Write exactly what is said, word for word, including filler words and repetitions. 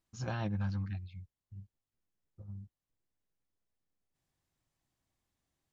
自爱的那种感觉。嗯。嗯